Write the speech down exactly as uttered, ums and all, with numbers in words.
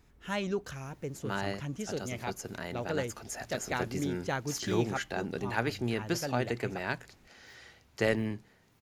ให้ลูกค้าเป็นส่วนสำคัญที่สุดไงครับเราก็เลยจัดการมีจากุชิครับ Und den habe ich mir bis heute gemerkt, denn